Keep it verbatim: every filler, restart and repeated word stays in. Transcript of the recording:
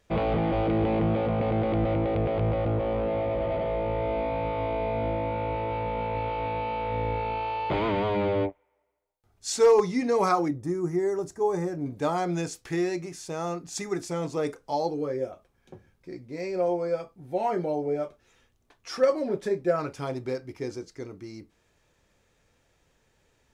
So you know how we do here. Let's go ahead and dime this pig, sound, see what it sounds like all the way up. Okay, gain all the way up, volume all the way up. Treble I'm going to take down a tiny bit because it's going to be